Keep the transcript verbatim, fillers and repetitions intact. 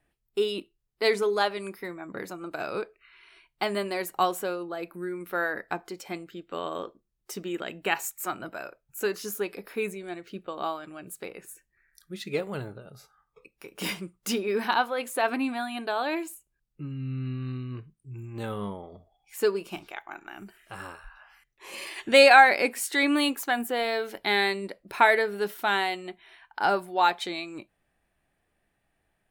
eight, there's eleven crew members on the boat. And then there's also, like, room for up to ten people to be, like, guests on the boat. So it's just, like, a crazy amount of people all in one space. We should get one of those. Do you have, like, seventy million dollars? Mm, no. So we can't get one then. Ah. They are extremely expensive, and part of the fun of watching